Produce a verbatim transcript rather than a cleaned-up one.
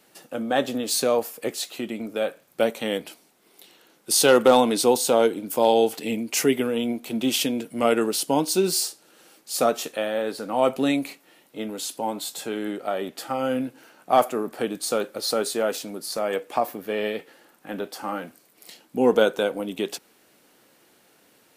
imagine yourself executing that backhand. The cerebellum is also involved in triggering conditioned motor responses, such as an eye blink in response to a tone after repeated so association with, say, a puff of air and a tone. More about that when you get to